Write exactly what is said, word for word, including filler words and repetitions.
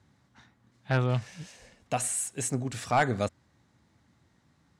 Also. Das ist eine gute Frage. Was